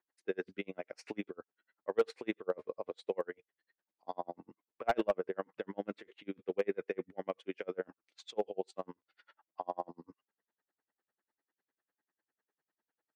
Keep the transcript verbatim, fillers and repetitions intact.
as being like a sleeper, a real sleeper of, of a story. Um, but I love it. Their their moments are cute. The way that they warm up to each other, so wholesome. Um,